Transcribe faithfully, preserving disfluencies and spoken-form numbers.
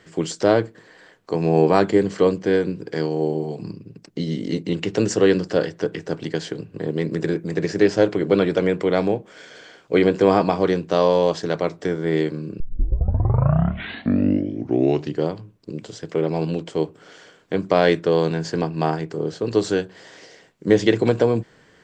full stack, como backend, frontend, eh, o, y, y- y en qué están desarrollando esta, esta, esta aplicación. Me, me, me inter- me interesaría saber, porque bueno, yo también programo, obviamente más, más orientado hacia la parte de mm, robótica, entonces programamos mucho en Python, en C++ y todo eso. Entonces, mira, si quieres comentarme